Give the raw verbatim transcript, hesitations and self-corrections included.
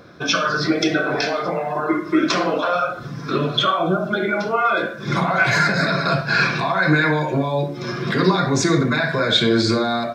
The charts that you make it number one. Come on, for the trouble up. Charles, let's make it number one. All right. All right, man. Well, well, good luck. We'll see what the backlash is. Uh,